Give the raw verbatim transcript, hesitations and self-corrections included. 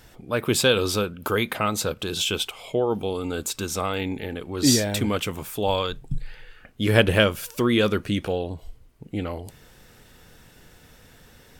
Like we said, it was a great concept. It's just horrible in its design, and it was yeah. too much of a flaw. You had to have three other people, you know,